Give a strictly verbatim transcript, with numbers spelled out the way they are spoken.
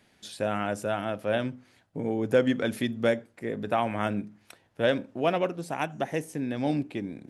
ساعة ساعة، فاهم؟ وده بيبقى الفيدباك بتاعهم عندي، فاهم؟ وانا برضو ساعات بحس ان ممكن